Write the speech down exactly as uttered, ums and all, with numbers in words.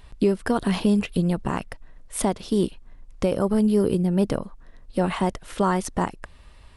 "You've got a hinge in your back," said he. "They open you in the middle. Your head flies back."